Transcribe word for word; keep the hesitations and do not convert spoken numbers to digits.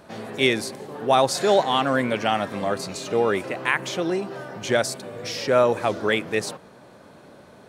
is, while still honoring the Jonathan Larson story, to actually just show how great this